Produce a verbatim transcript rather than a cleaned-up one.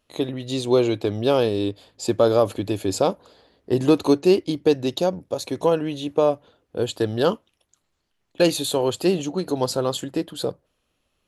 qu'elle lui dise ouais je t'aime bien et c'est pas grave que t'aies fait ça. Et de l'autre côté, il pète des câbles parce que quand elle lui dit pas euh, je t'aime bien, là il se sent rejeté et du coup il commence à l'insulter, tout ça.